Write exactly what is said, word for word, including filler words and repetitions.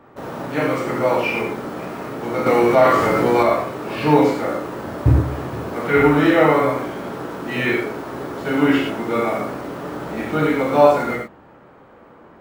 Я бы сказал, что вот эта вот акция была жестко отрегулирована и Всевышнему дана. Никто не пытался